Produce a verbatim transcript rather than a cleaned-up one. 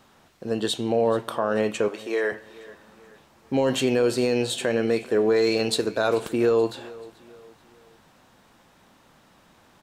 And then just more carnage over here. More Geonosians trying to make their way into the battlefield.